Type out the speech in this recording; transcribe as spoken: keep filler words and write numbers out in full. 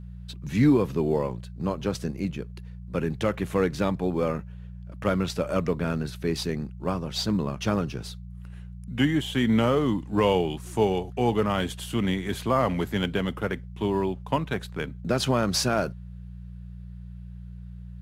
view of the world, not just in Egypt, but in Turkey, for example, where Prime Minister Erdogan is facing rather similar challenges. Do you see no role for organized Sunni Islam within a democratic plural context then? That's why I'm sad.